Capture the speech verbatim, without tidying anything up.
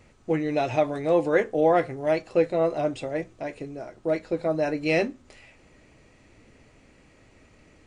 when you're not hovering over it, or I can right click on, I'm sorry, I can uh, right click on that again.